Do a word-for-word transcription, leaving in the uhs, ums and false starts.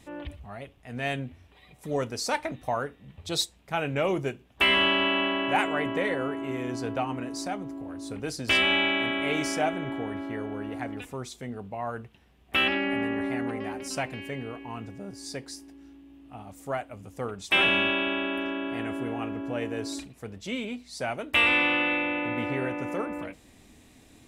All right, and then for the second part, just kind of know that that right there is a dominant seventh chord. So this is an A seven chord here where you have your first finger barred and then you're hammering that second finger onto the sixth uh, fret of the third string. And if we wanted to play this for the G seven, it'd be here at the third fret.